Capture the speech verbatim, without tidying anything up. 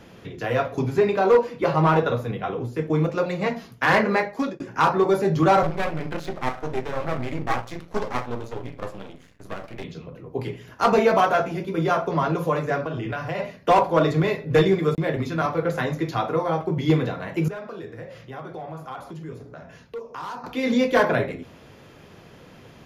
चाहे आप खुद से निकालो या हमारे तरफ से निकालो, उससे कोई मतलब नहीं है। एंड मैं खुद आप लोगों से जुड़ा रहूंगा, मेंटरशिप आपको देते रहूंगा, मेरी बातचीत खुद आप लोगों से होगी पर्सनली, इस बात की टेंशन मत लो। ओके, अब भैया बात आती है कि भैया आपको मान लो फॉर एग्जांपल लेना है टॉप कॉलेज में, दिल्ली यूनिवर्सिटी में एडमिशन, आप अगर साइंस के छात्र हो और आपको बीए में जाना है, एग्जांपल लेते हैं, यहां पे कॉमर्स आर्ट्स कुछ भी हो सकता है, तो आपके लिए क्या क्राइटेरिया